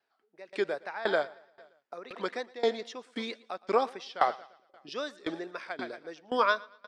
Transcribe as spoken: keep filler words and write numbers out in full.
قال كده تعالى أوريك مكان تاني تشوف فيه أطراف الشعب، جزء من المحلة، مجموعة